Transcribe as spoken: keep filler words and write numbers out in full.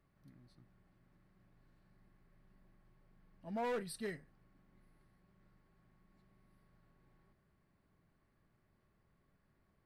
I'm already scared.